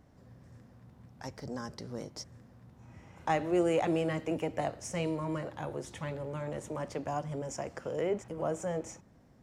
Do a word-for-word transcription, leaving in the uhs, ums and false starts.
I could not do it. I really, I mean, I think at that same moment I was trying to learn as much about him as I could. It wasn't